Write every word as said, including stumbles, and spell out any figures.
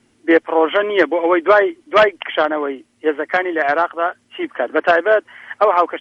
بێپڕۆژە نییە بۆ ئەوەی دوای دوای کشانەوەی هێزەکانی لە عێراقدا چی بکات بەتایبەت ئەو هاوکە